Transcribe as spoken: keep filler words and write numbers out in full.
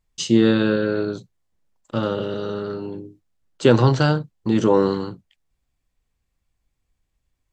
些嗯、健康餐那种。